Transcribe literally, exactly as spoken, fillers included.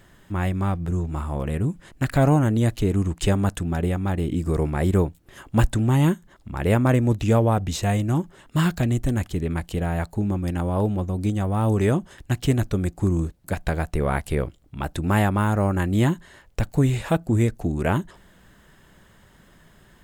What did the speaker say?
maĩ ma blue mahoreru na karonania kĩruru kĩa matu marĩa marĩ igũrũ mairũ. Matu maya marĩa marĩ mũthia wa mbica ĩno mahakanĩte na kĩrĩma kĩraya kuma mwena wa ũmotho nginya wa ũrĩo na kĩna tũmĩkuru gatagatĩ wakĩo. Matu maya maronania ta kwĩ hakuhĩ kura